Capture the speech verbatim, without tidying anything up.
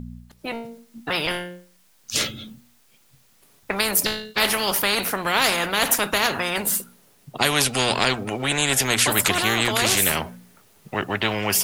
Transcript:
Man. It means gradual fade from Brian. That's what that means. I was well. I we needed to make sure What's we could hear on, you because you know we're we're doing with